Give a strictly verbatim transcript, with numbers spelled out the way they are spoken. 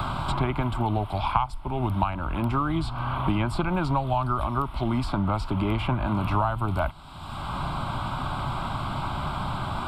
taken to a local hospital with minor injuries. The incident is no longer under police investigation, and the driver that